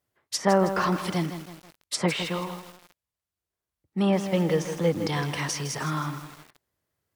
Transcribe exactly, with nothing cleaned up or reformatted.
So confident, so sure. Mia's fingers slid down Cassie's arm.